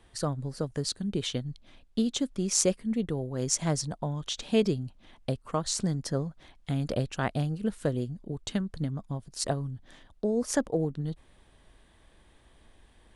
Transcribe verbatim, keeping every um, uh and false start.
Examples of this condition: each of these secondary doorways has an arched heading, a cross lintel, and a triangular filling or tympanum of its own, all subordinate